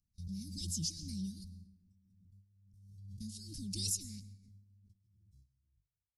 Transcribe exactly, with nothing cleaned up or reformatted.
来回几上奶油，把放口遮起来。